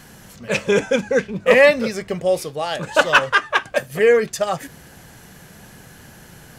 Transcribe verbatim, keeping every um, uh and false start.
no and he's a compulsive liar, so very tough.